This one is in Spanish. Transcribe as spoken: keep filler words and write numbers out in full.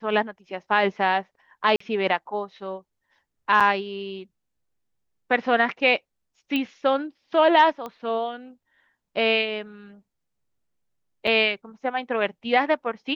son las noticias falsas, hay ciberacoso, hay personas que si son solas o son, em, eh, ¿cómo se llama?, introvertidas de por sí,